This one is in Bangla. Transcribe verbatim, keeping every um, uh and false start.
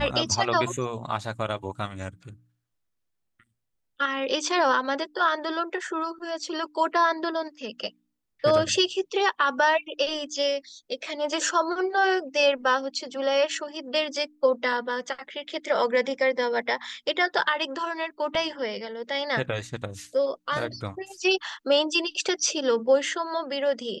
আর আহ, ভালো এছাড়াও কিছু আশা করা বোকামি আর কি। আর এছাড়াও আমাদের তো আন্দোলনটা শুরু হয়েছিল কোটা আন্দোলন থেকে। তো সেটাই। সেক্ষেত্রে আবার এই যে এখানে যে সমন্বয়কদের বা হচ্ছে জুলাইয়ের শহীদদের যে কোটা বা চাকরির ক্ষেত্রে অগ্রাধিকার দেওয়াটা, এটা তো আরেক ধরনের কোটাই হয়ে গেল, তাই না? সেটাই সেটাই। তো একদম। আন্দোলনের যে মেইন জিনিসটা ছিল বৈষম্য বিরোধী,